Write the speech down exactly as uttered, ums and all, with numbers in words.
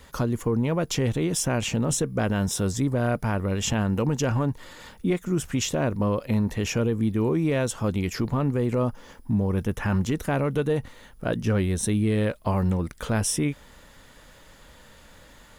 کالیفرنیا و چهره سرشناس بدنسازی و پرورش اندام جهان یک روز پیشتر با انتشار ویدئویی از هادی چوپان وی را مورد تمجید قرار داده و جایزه آرنولد کلاسیک